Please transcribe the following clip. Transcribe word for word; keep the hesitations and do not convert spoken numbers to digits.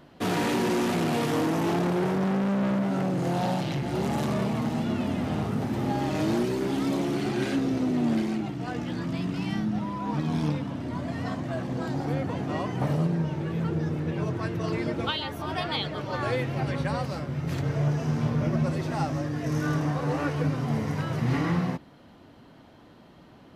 Olha, só da nela. Não deixava? Eu nunca deixava.